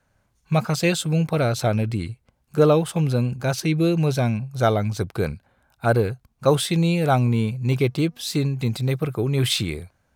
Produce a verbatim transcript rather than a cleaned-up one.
माखासे सुबुंफोरा सानो दि गोलाव समजों गासैबो मोजां जालां जोबगोन आरो गावसिनि रांनि निगेटिव सिन दिन्थिनायफोरखौ नेवसियो।